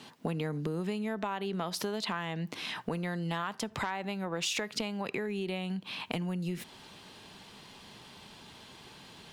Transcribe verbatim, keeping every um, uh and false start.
when you're moving your body most of the time, when you're not depriving or restricting what you're eating, and when you